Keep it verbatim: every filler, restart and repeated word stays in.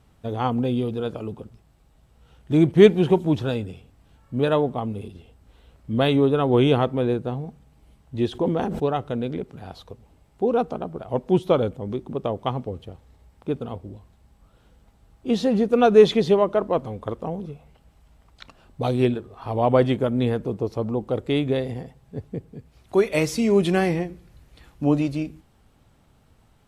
हाँ हमने ये योजना चालू कर दी, लेकिन फिर उसको पूछना ही नहीं, मेरा वो काम नहीं है जी। मैं योजना वही हाथ में लेता हूँ जिसको मैं पूरा करने के लिए प्रयास करूँ, पूरा तरह प्रयास, और पूछता रहता हूँ बताओ कहाँ पहुँचा, कितना हुआ। इससे जितना देश की सेवा कर पाता हूँ करता हूँ जी। बाकी हवाबाजी करनी है तो तो सब लोग करके ही गए हैं। कोई ऐसी योजनाएं हैं मोदी जी